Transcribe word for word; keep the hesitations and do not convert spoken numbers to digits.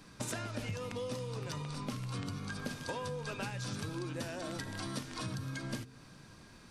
Somebody a moon over my shoulder.